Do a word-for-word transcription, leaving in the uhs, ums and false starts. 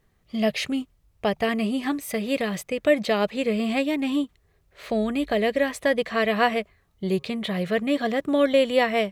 लक्ष्मी, पता नहीं हम सही रास्ते पर जा भी रहे हैं या नहीं। फोन एक अलग रास्ता दिखा रहा है, लेकिन ड्राइवर ने गलत मोड़ ले लिया है।